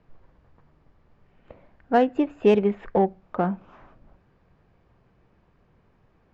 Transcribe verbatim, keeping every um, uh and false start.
войти в сервис окко